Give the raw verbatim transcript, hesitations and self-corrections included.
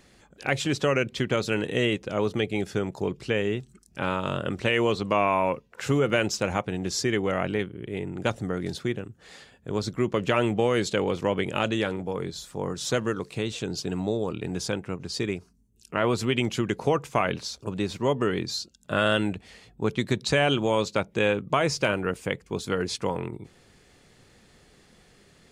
Actually started two thousand eight. I was making a film called Play. Uh, and Play was about true events that happened in the city where I live, in Gothenburg in Sweden. It was a group of young boys that was robbing other young boys for several locations in a mall in the center of the city. I was reading through the court files of these robberies, and what you could tell was that the bystander effect was very strong.